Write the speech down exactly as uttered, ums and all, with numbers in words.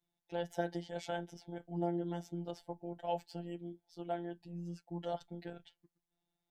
Gleichzeitig erscheint es mir unangemessen, das Verbot aufzuheben, solange dieses Gutachten gilt.